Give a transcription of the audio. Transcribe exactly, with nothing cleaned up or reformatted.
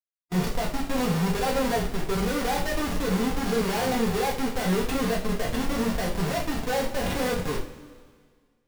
Capítulos de Dragon Ball Super Mangá podem ser lidos online gratuitamente nos aplicativos do site Resposta Show.